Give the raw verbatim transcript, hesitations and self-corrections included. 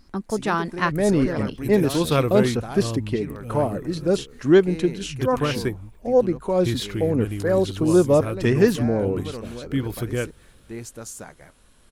Uncle John acts Many an innocent, unsophisticated car is thus driven to destruction, all because its owner fails to live up to his moral standards. People forget